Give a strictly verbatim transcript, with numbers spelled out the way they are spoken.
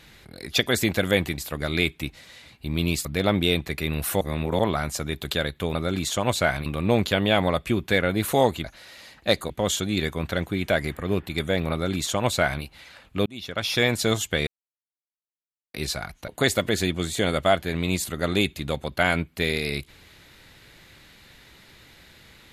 C'è questo intervento di Ministro Galletti, il ministro dell'ambiente, che in un forum Urolanza ha detto chiaro e tondo: da lì sono sani, non chiamiamola più terra dei fuochi. Ecco, posso dire con tranquillità che i prodotti che vengono da lì sono sani, lo dice la scienza e lo spero. Esatta. Questa presa di posizione da parte del ministro Galletti, dopo tante